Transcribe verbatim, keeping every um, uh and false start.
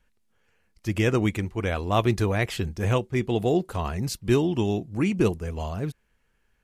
Together we can put our love into action to help people of all kinds build or rebuild their lives